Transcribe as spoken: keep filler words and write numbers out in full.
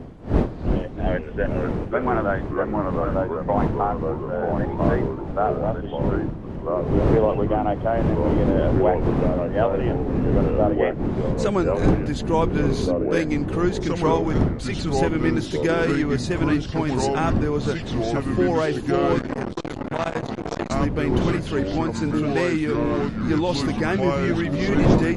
No, it's been one of those, been one of those, those refined passes, uh, many seasons to start with, that's true. We feel like we're going okay, and then we get a whack of reality, and we've got to start again. Someone uh, described it as being in cruise control with six or seven minutes to go. You were seventeen points up. There was a, a four eight four. Players, it's been twenty-three points, and from there you you lost the game. Have you reviewed in detail